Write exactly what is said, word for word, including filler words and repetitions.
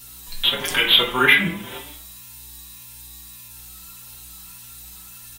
It's like a good separation.